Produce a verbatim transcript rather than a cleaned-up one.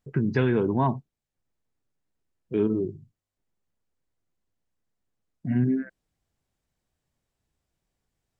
Từng chơi rồi đúng không? Ừ. Ừ.